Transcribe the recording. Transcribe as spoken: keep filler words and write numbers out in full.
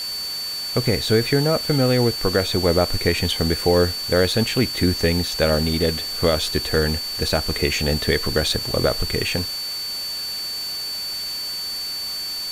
Okay, so if you're not familiar with progressive web applications from before, there are essentially two things that are needed for us to turn this application into a progressive web application.